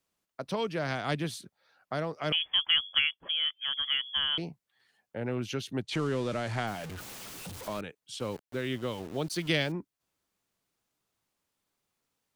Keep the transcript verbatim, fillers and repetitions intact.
I told you I had, I just, I don't, I don't, and it was just material that I had on it. So there you go. Once again,